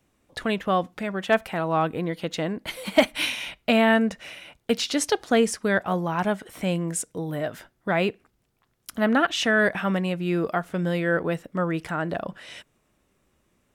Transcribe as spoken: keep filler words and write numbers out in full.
twenty twelve Pampered Chef catalog in your kitchen. And it's just a place where a lot of things live, right? And I'm not sure how many of you are familiar with Marie Kondo.